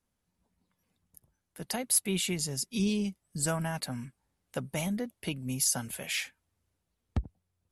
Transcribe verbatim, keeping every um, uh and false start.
The type species is E. zonatum, the banded pygmy sunfish.